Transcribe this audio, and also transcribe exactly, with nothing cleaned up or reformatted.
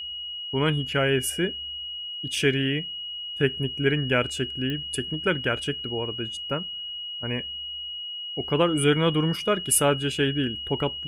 Bunun hikayesi, içeriği, tekniklerin gerçekliği. Teknikler gerçekti bu arada cidden. Hani o kadar üzerine durmuşlar ki sadece şey değil. Tokat